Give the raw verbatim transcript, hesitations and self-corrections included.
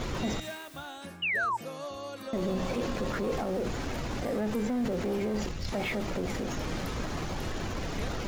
to create artworks that represent the various special places.